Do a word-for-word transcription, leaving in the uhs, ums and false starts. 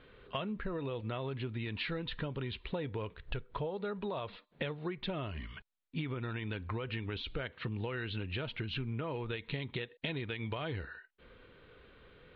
Unparalleled knowledge of the insurance company's playbook to call their bluff every time, even earning the grudging respect from lawyers and adjusters who know they can't get anything by her.